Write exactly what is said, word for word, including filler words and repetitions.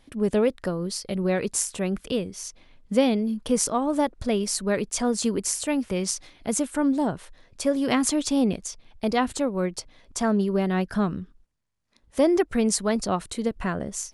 whither it goes and where its strength is. Then kiss all that place where it tells you its strength is, as if from love, till you ascertain it, and afterward tell me when I come." Then the prince went off to the palace.